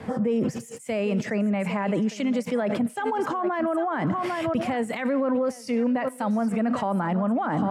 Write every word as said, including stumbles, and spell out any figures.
they say in training I've had that you shouldn't just be like, can someone call nine one one? Because everyone will assume that someone's going to call nine one one.